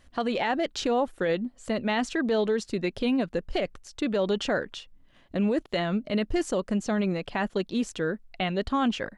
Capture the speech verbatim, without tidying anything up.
how the abbot Ceolfrid sent master builders to the king of the Picts to build a church, and with them an epistle concerning the Catholic Easter and the tonsure.